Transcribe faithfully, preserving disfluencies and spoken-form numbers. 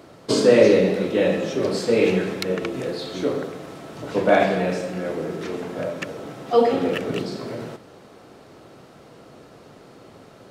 Stay, and again, sure. stay in your committee, yes. Sure. Go back and ask the mayor what to do with that. Okay. Okay.